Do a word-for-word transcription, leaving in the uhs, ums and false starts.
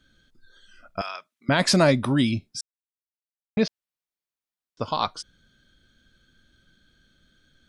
Uh, Max and I agree. The Hawks.